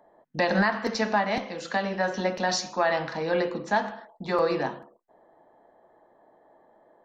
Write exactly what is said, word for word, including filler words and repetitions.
Bernart Etxepare euskal idazle klasikoaren jaiolekutzat jo ohi da.